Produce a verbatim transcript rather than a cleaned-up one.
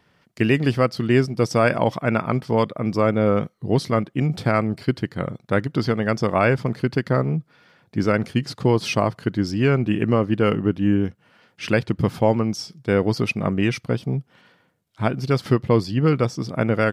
Gelegentlich war zu lesen, das sei auch eine Antwort an seine russlandinternen Kritiker. Da gibt es ja eine ganze Reihe von Kritikern, die seinen Kriegskurs scharf kritisieren, die immer wieder über die schlechte Performance der russischen Armee sprechen. Halten Sie das für plausibel, dass es eine